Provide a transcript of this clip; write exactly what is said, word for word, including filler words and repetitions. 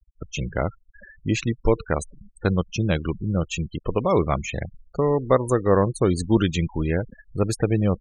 odcinkach. Jeśli podcast, ten odcinek lub inne odcinki podobały Wam się, to bardzo gorąco i z góry dziękuję za wystawienie